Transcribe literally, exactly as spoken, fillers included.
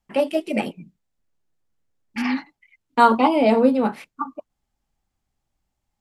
cái cái cái bạn không, cái này không biết nhưng mà